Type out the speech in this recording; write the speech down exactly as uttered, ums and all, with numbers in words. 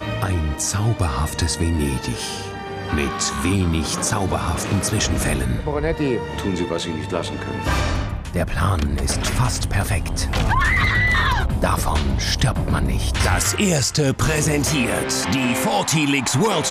Ein zauberhaftes Venedig. Mit wenig zauberhaften Zwischenfällen. Brunetti, tun Sie, was Sie nicht lassen können. Der Plan ist fast perfekt. Davon stirbt man nicht. Das erste präsentiert die Fortilix World